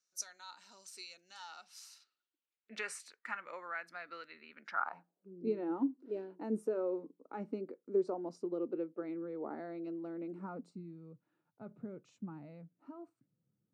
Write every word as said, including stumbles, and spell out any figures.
are not healthy enough just kind of overrides my ability to even try, you know? Yeah. And so I think there's almost a little bit of brain rewiring and learning how to approach my health